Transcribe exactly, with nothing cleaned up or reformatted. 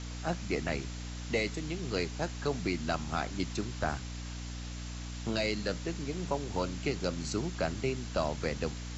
ác địa này, để cho những người khác không bị làm hại như chúng ta. Ngay lập tức những vong hồn kia gầm rú cả lên tỏ vẻ đồng